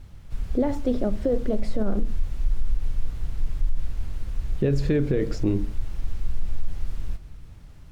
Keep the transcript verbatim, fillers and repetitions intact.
Lass dich auf Philplex hören. Jetzt Philplexen.